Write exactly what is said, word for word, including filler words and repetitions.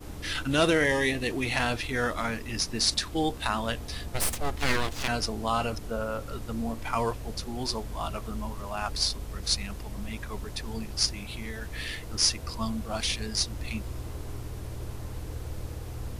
Another area that we have here are, is this tool palette. This tool palette has a lot of the the more powerful tools. A lot of them overlap. So, for example, the makeover tool you'll see here. You'll see clone brushes and paint